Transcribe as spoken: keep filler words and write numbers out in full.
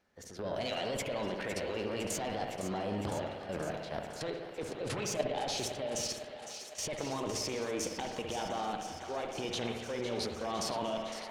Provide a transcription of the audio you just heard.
as well. Anyway, let's get on to cricket. We, we can save that for the main part of our chat. So if, if we said the Ashes Test, second one of the series at the Gabba, great pitch, only three mils of grass on it,